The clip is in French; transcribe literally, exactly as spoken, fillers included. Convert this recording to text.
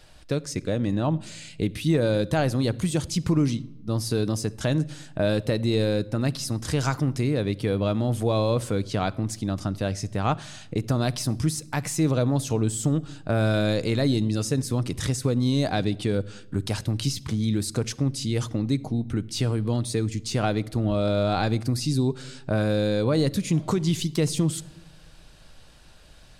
TikTok, c'est quand même énorme. Et puis, euh, tu as raison, il y a plusieurs typologies dans, ce, dans cette trend. Euh, tu euh, en as qui sont très racontés, avec euh, vraiment voix off, euh, qui racontent ce qu'il est en train de faire, et cetera. Et tu en as qui sont plus axés vraiment sur le son. Euh, et là, il y a une mise en scène souvent qui est très soignée, avec euh, le carton qui se plie, le scotch qu'on tire, qu'on découpe, le petit ruban, tu sais, où tu tires avec ton, euh, avec ton ciseau. Euh, ouais, il y a toute une codification